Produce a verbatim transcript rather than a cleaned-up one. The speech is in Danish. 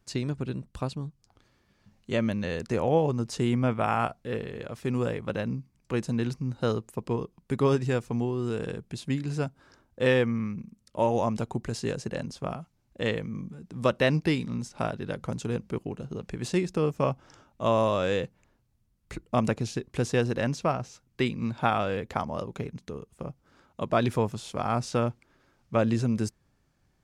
tema på den pressemøde? Jamen, øh, det overordnede tema var øh, at finde ud af, hvordan Britta Nielsen havde forbået, begået de her formodede øh, besvigelser, øh, og om der kunne placeres et ansvar. Øh, hvordan delen har det der konsulentbureau, der hedder P V C, stået for, og øh, pl- om der kan se- placeres et ansvarsdelen har øh, kammeradvokaten stået for. Og bare lige for at forsvare, så var ligesom det